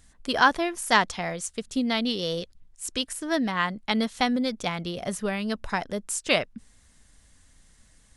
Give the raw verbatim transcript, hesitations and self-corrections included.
The author of Satires fifteen ninety-eight speaks of a man and effeminate dandy as wearing a partlet strip.